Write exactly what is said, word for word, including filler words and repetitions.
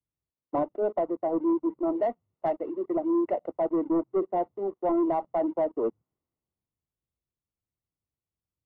Maka pada tahun dua ribu sembilan belas, standard ini telah meningkat kepada dua puluh satu perpuluhan lapan peratus.